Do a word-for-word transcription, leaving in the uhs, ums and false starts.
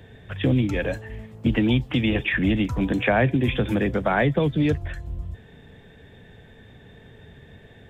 In der Mitte wird es schwierig. Und entscheidend ist, dass man eben weiss als Wirt,